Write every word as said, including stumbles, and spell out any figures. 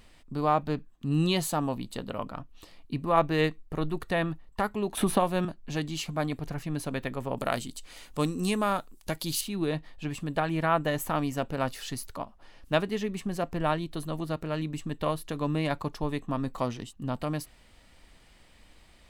byłaby niesamowicie droga i byłaby produktem tak luksusowym, że dziś chyba nie potrafimy sobie tego wyobrazić, bo nie ma takiej siły, żebyśmy dali radę sami zapylać wszystko. Nawet jeżeli byśmy zapylali, to znowu zapylalibyśmy to, z czego my jako człowiek mamy korzyść. Natomiast